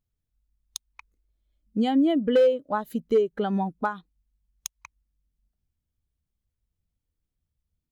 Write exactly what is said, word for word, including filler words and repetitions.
Nyam-nyam ble wafite klamokpa.